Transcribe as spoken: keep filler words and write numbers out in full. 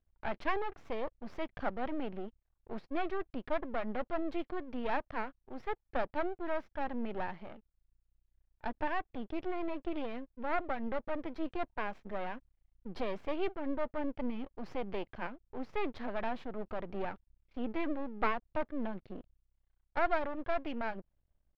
अचानक से उसे खबर मिली उसने जो टिकट बंडोपन जी को दिया था उसे प्रथम पुरस्कार मिला है। अतः टिकट लेने के लिए वह बंडोपंत जी के पास गया। जैसे ही बंडोपंत ने उसे देखा उसे झगड़ा शुरू कर दिया, सीधे मुंह बात तक न की। अब अरुण का दिमाग